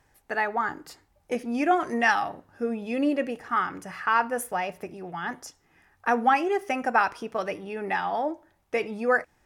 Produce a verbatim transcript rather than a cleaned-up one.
that I want. If you don't know who you need to become to have this life that you want, I want you to think about people that you know that you are